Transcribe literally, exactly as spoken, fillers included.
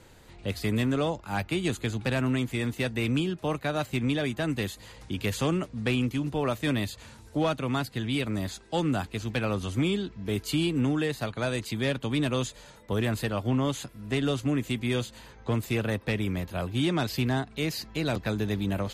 extendiéndolo a aquellos que superan una incidencia de mil por cada cien mil habitantes y que son veintiuna poblaciones, cuatro más que el viernes. Onda, que supera los dos mil, Betxí, Nules, Alcalá de Xivert o Vinaròs podrían ser algunos de los municipios con cierre perimetral. Guillem Alsina es el alcalde de Vinaròs.